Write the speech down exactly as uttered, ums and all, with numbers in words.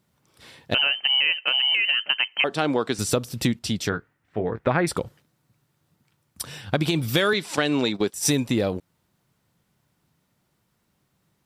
And part-time work as a substitute teacher for the high school. I became very friendly with Cynthia